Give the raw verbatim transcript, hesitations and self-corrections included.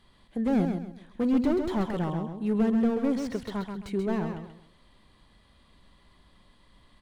And then, when you don't talk at all, you run no risk of talking too loud.